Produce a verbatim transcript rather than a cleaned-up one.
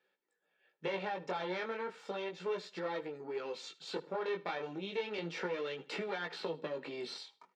They had diameter flangeless driving wheels, supported by leading and trailing two-axle bogies.